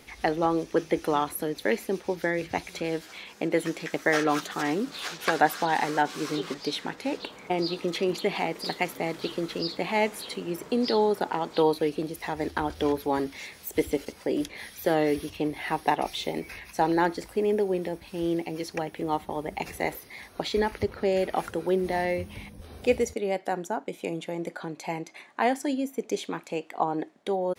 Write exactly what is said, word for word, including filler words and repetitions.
along with the gloss. So it's very simple, very effective, and doesn't take a very long time. So that's why I love using the Dishmatic. And you can change the heads. Like I said, you can change the heads to use indoors or outdoors, or you can just have an outdoors one specifically. So you can have that option. So I'm now just cleaning the window pane and just wiping off all the excess washing up liquid off the window. Give this video a thumbs up if you're enjoying the content. I also use the Dishmatic on doors